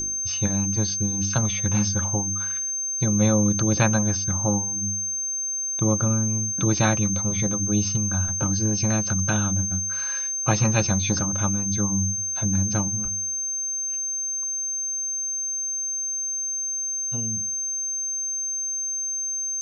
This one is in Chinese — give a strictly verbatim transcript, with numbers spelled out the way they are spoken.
以前就是上学的时候，就没有多在那个时候多跟多加点同学的微信啊，导致现在长大了，发现再想去找他们就很难找了。嗯。